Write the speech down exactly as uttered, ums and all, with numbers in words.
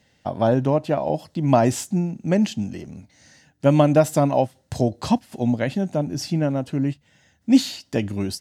weil dort ja auch die meisten Menschen leben. Wenn man das dann auf pro Kopf umrechnet, dann ist China natürlich nicht der größte